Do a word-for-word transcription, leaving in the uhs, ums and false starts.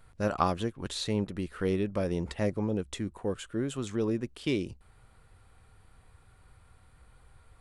That object, which seemed to be created by the entanglement of two corkscrews, was really the key.